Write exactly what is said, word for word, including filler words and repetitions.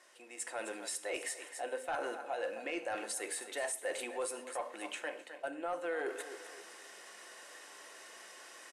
these kind of mistakes, and the fact that the pilot made that mistake suggests that he wasn't properly trained. Another